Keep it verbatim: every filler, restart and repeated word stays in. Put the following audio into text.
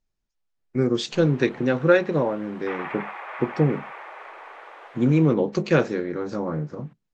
으로 시켰는데 그냥 후라이드가 왔는데 그 보통 님은 어떻게 하세요? 이런 상황에서?